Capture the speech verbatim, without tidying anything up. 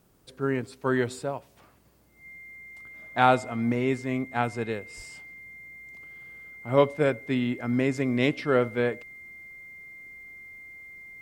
experience for yourself, as amazing as it is. I hope that the amazing nature of it